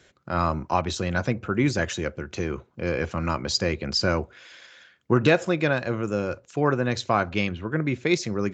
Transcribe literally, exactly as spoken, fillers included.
um, obviously, and I think Purdue's actually up there too, if I'm not mistaken. So we're definitely going to, over the four to the next five games, we're going to be facing really